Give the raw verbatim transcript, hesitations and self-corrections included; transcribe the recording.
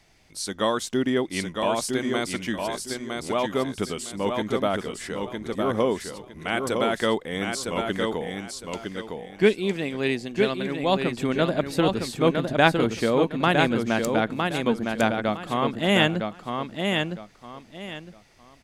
Cigar Studio in Cigar Boston, Studio Massachusetts. In Boston, Massachusetts. Welcome to the Smoke and Tobacco Show. With your hosts, Matt Tobacco and Smoke and Nicole. Good evening, ladies and gentlemen, and welcome to another episode of the Smoke and Tobacco Show. My name is Matt Tobacco. My name is Matt Tobacco dot com and and